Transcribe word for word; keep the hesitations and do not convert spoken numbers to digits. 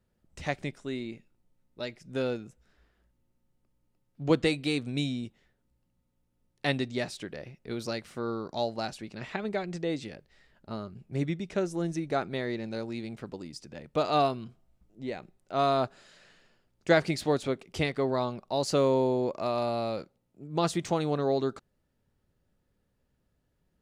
technically, like, the what they gave me ended yesterday. It was like for all of last week, and I haven't gotten today's yet. Um, maybe because Lindsay got married and they're leaving for Belize today. But um, yeah. Uh, DraftKings Sportsbook, can't go wrong. Also, uh, must be twenty-one or older.